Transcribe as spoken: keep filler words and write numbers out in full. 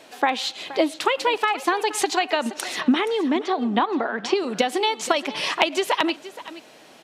Fresh. It's twenty twenty-five sounds like such like a monumental number too, doesn't it? It's like I just I mean.